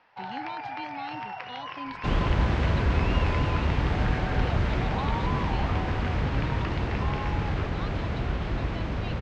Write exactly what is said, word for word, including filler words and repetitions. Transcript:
Do you want to be aligned with all things good?